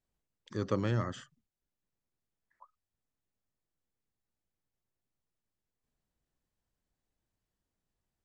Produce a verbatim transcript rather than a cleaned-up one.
Eu também acho.